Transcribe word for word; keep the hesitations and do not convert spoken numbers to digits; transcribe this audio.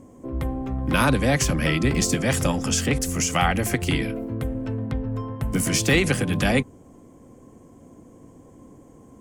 Na de werkzaamheden is de weg dan geschikt voor zwaarder verkeer. We verstevigen de dijk